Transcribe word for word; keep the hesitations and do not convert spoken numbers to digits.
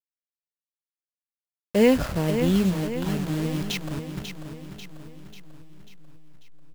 Эх, Алина, Алиночка.